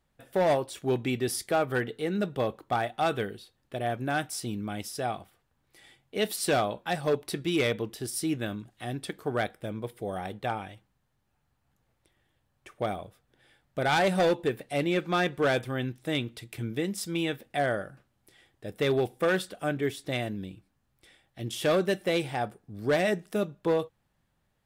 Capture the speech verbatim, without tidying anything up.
faults will be discovered in the book by others that I have not seen myself. If so, I hope to be able to see them and to correct them before I die. twelve. But I hope if any of my brethren think to convince me of error, that they will first understand me, and show that they have read the book